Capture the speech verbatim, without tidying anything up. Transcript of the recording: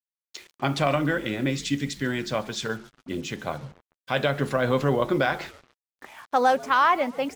I'm Todd Unger, A M A's Chief Experience Officer in Chicago. Hi, Doctor Fryhofer. Welcome back. Hello, Todd, and thanks